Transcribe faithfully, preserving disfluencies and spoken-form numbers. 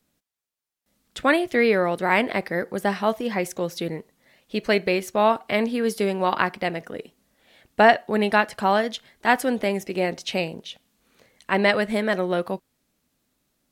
twenty-three-year-old Ryan Eckert was a healthy high school student. He played baseball and he was doing well academically. But when he got to college, that's when things began to change. I met with him at a local